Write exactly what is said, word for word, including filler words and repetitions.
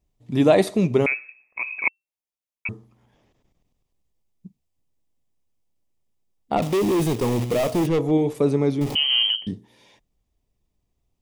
Lilás com branco. Ah, beleza, então. O prato eu já vou fazer mais um aqui.